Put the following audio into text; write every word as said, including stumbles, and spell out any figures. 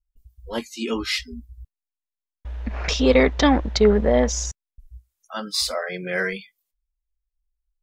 like the ocean. Peter, don't do this. I'm sorry, Mary.